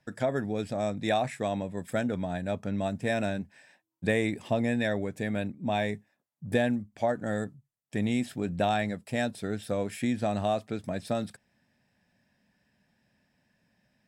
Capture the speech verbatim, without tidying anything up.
recovered was uh, the ashram of a friend of mine up in Montana, and they hung in there with him. And my then partner, Denise, was dying of cancer, so she's on hospice. My son's